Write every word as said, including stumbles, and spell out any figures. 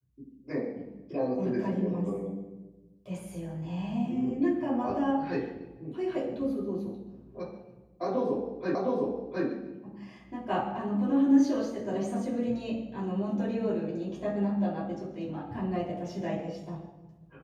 ね、チャンスわかですよね、ほんとります。に。ですよね。うん。なんかまあ、たはい。うん。はいはい、どうぞどうぞ。あ、あ、どうぞ。はい、あ、どうぞ。はい。あ、なんかあの、この話をしてたら久しぶりにあの、モントリオールに行きたくなったなってちょっと今考えてた次第でした。